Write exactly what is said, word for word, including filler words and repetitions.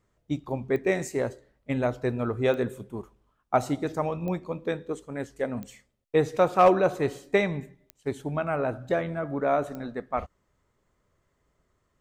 y competencias en las tecnologías del futuro. Así que estamos muy contentos con este anuncio. Estas aulas STEM se suman a las ya inauguradas en el departamento.